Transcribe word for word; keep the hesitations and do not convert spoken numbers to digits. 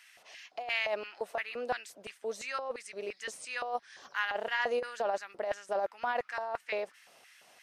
Eh, oferim doncs, difusió, visibilització a les ràdios, a les empreses de la comarca, fer